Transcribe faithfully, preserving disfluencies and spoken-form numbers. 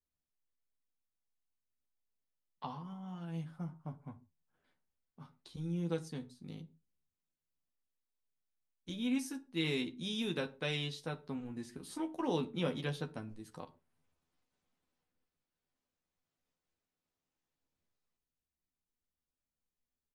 ああ、えははは。あ、金融が強いんですね。イギリスって イーユー 脱退したと思うんですけど、その頃にはいらっしゃったんですか？